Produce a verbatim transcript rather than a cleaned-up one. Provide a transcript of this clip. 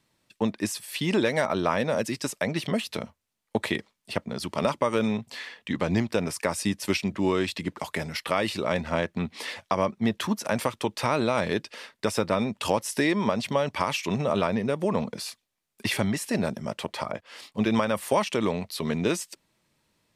und ist viel länger alleine, als ich das eigentlich möchte. Okay, ich habe eine super Nachbarin, die übernimmt dann das Gassi zwischendurch, die gibt auch gerne Streicheleinheiten. Aber mir tut's einfach total leid, dass er dann trotzdem manchmal ein paar Stunden alleine in der Wohnung ist. Ich vermisse den dann immer total. Und in meiner Vorstellung zumindest